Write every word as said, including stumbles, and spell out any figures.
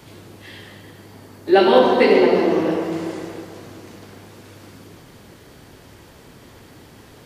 La morte della parola.